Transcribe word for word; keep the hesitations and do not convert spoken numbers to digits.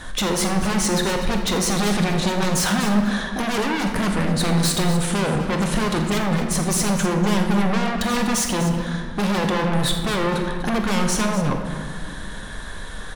choosing places where pictures had evidently once hung, and the only coverings on the stone floor were the faded remnants of a central rug and a worn tiger skin, the head almost bald, and the glass armor.